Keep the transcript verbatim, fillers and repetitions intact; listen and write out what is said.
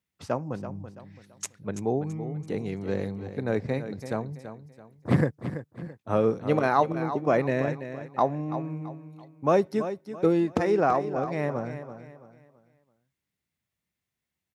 Sống mình mình muốn trải nghiệm về một cái nơi khác mình sống. Ừ, nhưng mà ông cũng vậy nè, ông mới chức tôi thấy là ông ở Nga mà.